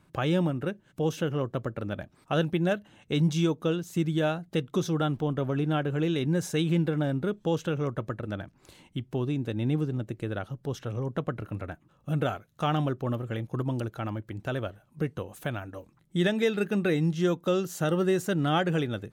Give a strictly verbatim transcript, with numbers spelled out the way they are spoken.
பயம் என்று போஸ்டர்கள் ஒட்டப்பட்டிருந்தன. அதன் பின்னர் என்ஜிஓக்கள் சிரியா, தெற்கு சூடான் போன்ற வெளிநாடுகளில் என்ன செய்கின்றன என்று போஸ்டர்கள் ஒட்டப்பட்டிருந்தன. இப்போது இந்த நினைவு தினத்துக்கு எதிராக போஸ்டர்கள் ஒட்டப்பட்டிருக்கின்றன என்றார் காணாமல் போனவர்களின் குடும்பங்களுக்கான அமைப்பின் தலைவர் பிரிட்டோ பெர்னாண்டோ. இலங்கையில் இருக்கின்ற என்ஜிஓக்கள் சர்வதேச நாடுகளினது.